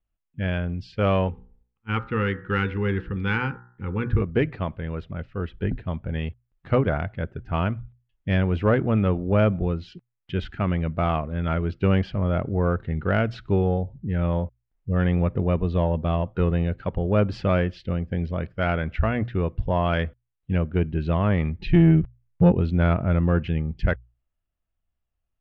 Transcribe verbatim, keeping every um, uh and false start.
And so after I graduated from that, I went to a big company. It was my first big company, Kodak at the time. And it was right when the web was just coming about. And I was doing some of that work in grad school, you know, learning what the web was all about, building a couple websites, doing things like that, and trying to apply, you know, good design to what was now an emerging tech